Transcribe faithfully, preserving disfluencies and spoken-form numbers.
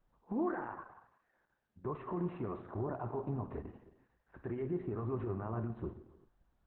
Hurá! Do školy šiel skôr ako inokedy. V triede si rozložil na lavicu